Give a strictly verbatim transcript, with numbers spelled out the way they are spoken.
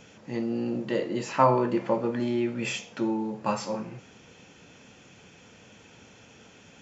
and that is how they probably wish to pass on.